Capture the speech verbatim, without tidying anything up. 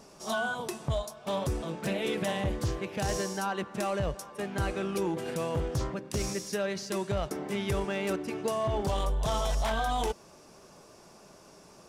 Oh oh oh oh baby， 你还在哪里漂流，在哪个路口？我听的这一首歌，你有没有听过我？ Oh oh oh